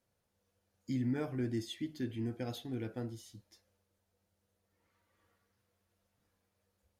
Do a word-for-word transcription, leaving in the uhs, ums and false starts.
Il meurt le des suites d'une opération de l'appendicite.